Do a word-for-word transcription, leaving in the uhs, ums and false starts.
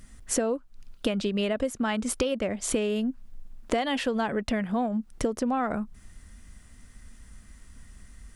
So Genji made up his mind to stay there, saying, "Then I shall not return home till tomorrow."